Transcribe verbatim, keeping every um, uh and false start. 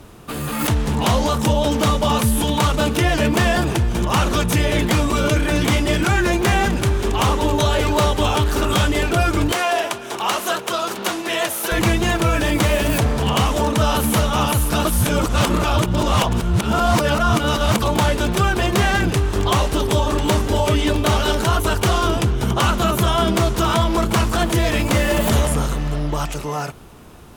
Ала қолда бас суладың келімен, арғы тегі өрілген ел өліңнен, абылайлап ақырған ел бүгінде, азаттықтың месігіне бөлінген. Ақ ордасы асқа сүр қырал бұлау, ал анаға қылмайды төменнен. Алты қорлық бойындағы қазақтың ата заңы тамыр тартқан тереңге. Қазағымның батырлар